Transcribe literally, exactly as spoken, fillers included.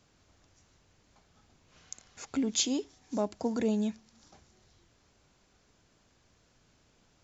включи бабку гренни